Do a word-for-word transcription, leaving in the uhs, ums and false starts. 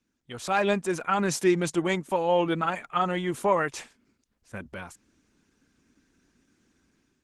Your silence is honesty, Mister Wingfold, and I honor you for it, said Beth.